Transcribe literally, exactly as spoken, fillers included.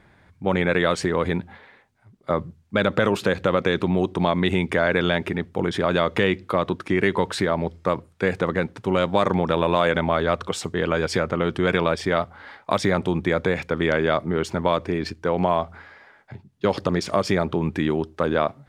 moniin eri asioihin. Meidän perustehtävät ei tule muuttumaan mihinkään edelleenkin, niin poliisi ajaa keikkaa, tutkii rikoksia, mutta tehtäväkenttä tulee varmuudella laajenemaan jatkossa vielä ja sieltä löytyy erilaisia asiantuntijatehtäviä ja myös ne vaatii sitten omaa johtamisasiantuntijuutta ja